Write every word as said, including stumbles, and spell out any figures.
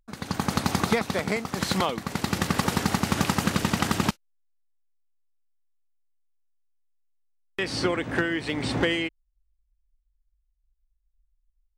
Just a hint of smoke. This sort of cruising speed.